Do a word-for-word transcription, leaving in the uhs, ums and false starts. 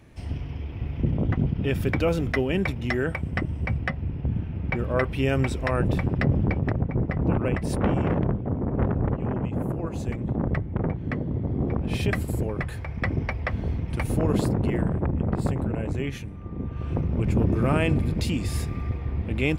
If it doesn't go into gear, your R P Ms aren't the right speed, you will be forcing the shift fork to force the gear into synchronization, which will grind the teeth against